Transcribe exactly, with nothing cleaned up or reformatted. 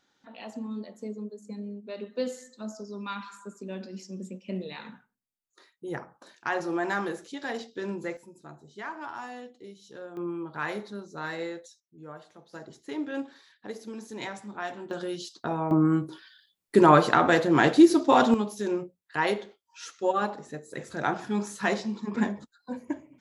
Erstmal und erzähl so ein bisschen, wer du bist, was du so machst, dass die Leute dich so ein bisschen kennenlernen. Ja, also mein Name ist Kira, ich bin sechsundzwanzig Jahre alt, ich ähm, reite seit, ja, ich glaube seit ich zehn bin, hatte ich zumindest den ersten Reitunterricht. Ähm, genau, ich arbeite im I T-Support und nutze den Reitsport, ich setze extra in Anführungszeichen in meinem